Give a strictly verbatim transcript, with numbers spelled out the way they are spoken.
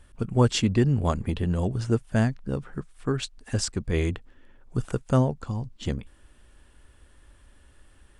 But what she didn't want me to know was the fact of her first escapade with the fellow called Jimmy.